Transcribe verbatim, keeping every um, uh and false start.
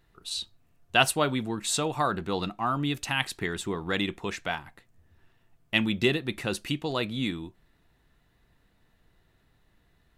That's why we've worked so hard to build an army of taxpayers who are ready to push back. And we did it because people like you